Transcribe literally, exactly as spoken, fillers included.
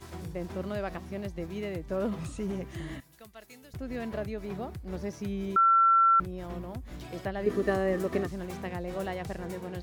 de entorno, de vacaciones, de vida, de todo. Sí, compartiendo estudio en Radio Vigo, no sé si... o no, está la diputada del Bloque Nacionalista Galego, Laia Fernández. Buenos